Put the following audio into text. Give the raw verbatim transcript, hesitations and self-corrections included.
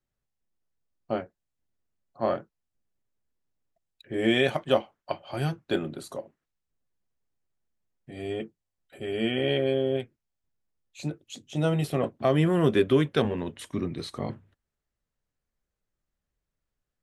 はい。はい。へえ、は、じゃあ、あ、流行ってるんですか？へえ、へえ。ちな、ち、ちなみにその編み物でどういったものを作るんですか？